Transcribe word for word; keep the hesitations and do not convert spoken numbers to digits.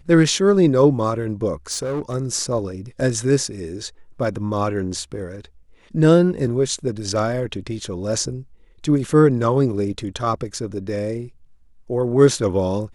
There is surely no modern book so unsullied as this is by the modern spirit, none in which the desire to teach a lesson, to refer knowingly to topics of the day, or worst of all,